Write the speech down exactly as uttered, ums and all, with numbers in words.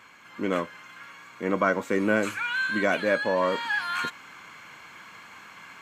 You know, ain't nobody gonna say nothing. We got that part.